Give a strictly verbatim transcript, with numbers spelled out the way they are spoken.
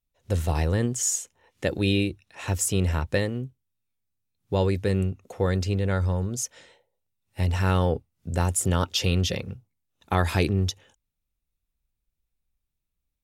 the violence that we have seen happen while we've been quarantined in our homes, and how that's not changing. Our heightened